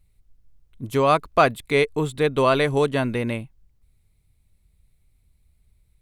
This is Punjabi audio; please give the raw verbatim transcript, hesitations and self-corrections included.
ਜੁਆਕ ਭੱਜ ਕੇ ਉਸ ਦੇ ਦੁਆਲੇ ਹੋ ਜਾਂਦੇ ਨੇ.